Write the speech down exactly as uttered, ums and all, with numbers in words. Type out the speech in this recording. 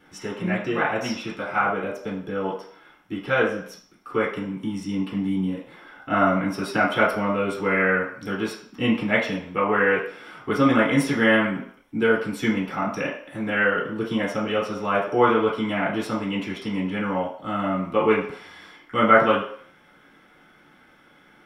stay connected. Right. I think it's just a habit that's been built because it's quick and easy and convenient. Um, and so Snapchat's one of those where they're just in connection, but where with something like Instagram, they're consuming content and they're looking at somebody else's life, or they're looking at just something interesting in general. Um, but with going back to like